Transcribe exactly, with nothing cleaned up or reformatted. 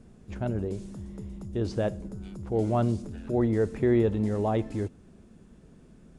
Trinity is that for one four-year period in your life, you're